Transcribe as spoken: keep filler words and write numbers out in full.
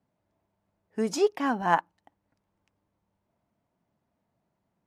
藤川